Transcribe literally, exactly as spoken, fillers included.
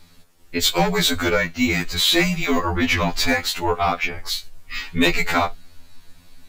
It's always a good idea to save your original text or objects. Make a copy